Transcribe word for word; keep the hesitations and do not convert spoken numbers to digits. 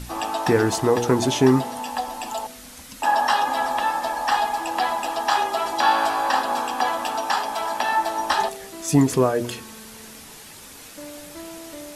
There is no transition. Seems like